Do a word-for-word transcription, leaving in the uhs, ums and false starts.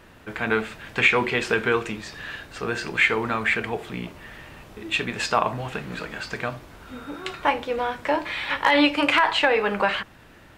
kind of to showcase their abilities. So this little show now should hopefully, it should be the start of more things, I guess, to come. Mm-hmm. Thank you, Marco. And you can catch Rhoi yn Gwahanol